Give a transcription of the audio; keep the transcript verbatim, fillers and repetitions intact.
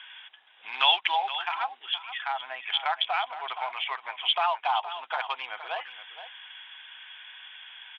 noodloop gaan. Dus die gaan in één keer strak staan. Er worden gewoon een soort van staalkabels en dan kan je gewoon niet meer bewegen.